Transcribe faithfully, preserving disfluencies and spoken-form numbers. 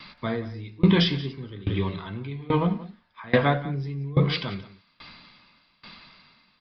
Weil sie unterschiedlichen Religionen angehören, heiraten sie nur standesamtlich.